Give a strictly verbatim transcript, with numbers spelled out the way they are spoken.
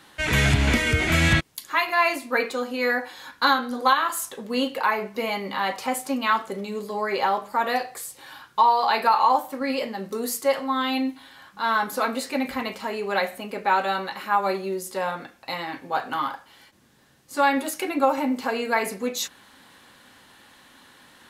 Hi guys, Rachel here. Um, the last week I've been uh, testing out the new L'Oreal products. All I got all three in the Boost It line. Um, so I'm just going to kind of tell you what I think about them, how I used them, and whatnot. So I'm just going to go ahead and tell you guys which